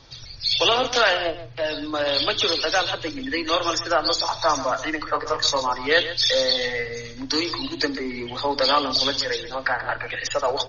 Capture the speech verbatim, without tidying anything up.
والله horta ma jiro dagaal hadda yimiday normal sida aan la socotaan ba ciidanka xoogga dalka Soomaaliyeed ee mudooyinka ugu dambeeyay wuxuu dagaalan kula jiray nimanka argagixisada